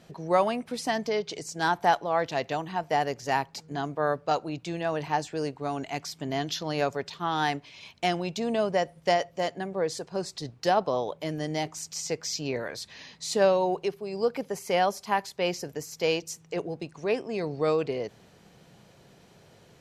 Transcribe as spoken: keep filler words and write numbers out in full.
growing percentage. It's not that large. I don't have that exact number, but we do know it has really grown exponentially over time. And we do know that that, that number is supposed to double in the next six years. So if we look at the sales tax base of the states, it will be greatly eroded.